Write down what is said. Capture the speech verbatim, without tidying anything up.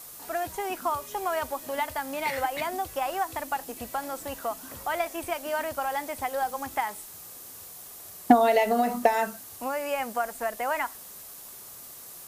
Aprovechó y dijo, yo me voy a postular también al Bailando, que ahí va a estar participando su hijo. Hola Gigi, aquí Barbie Corbalán te saluda, ¿cómo estás? Hola, ¿cómo estás? Muy bien, por suerte. Bueno,